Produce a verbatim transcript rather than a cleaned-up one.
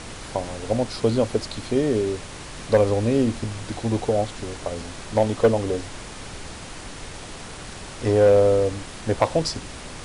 Enfin, vraiment, tu choisis en fait ce qu'il fait et dans la journée, il fait des cours de Coran, si tu veux, par exemple, dans l'école anglaise. Et euh, mais par contre, c'est